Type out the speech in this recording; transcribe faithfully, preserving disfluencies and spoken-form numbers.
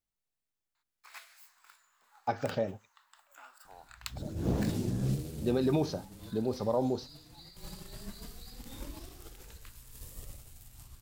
عكس خيالك. لم- لموسى لموسى مروان موسى.